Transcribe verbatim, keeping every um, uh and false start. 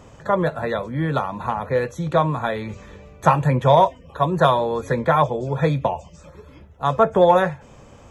今日係由於南下嘅資金係暫停咗，咁就成交好稀薄啊。不過咧。